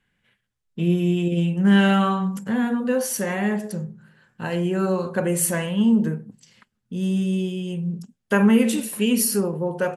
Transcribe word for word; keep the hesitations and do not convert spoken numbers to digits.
E não, ah, não deu certo. Aí eu acabei saindo e tá meio difícil voltar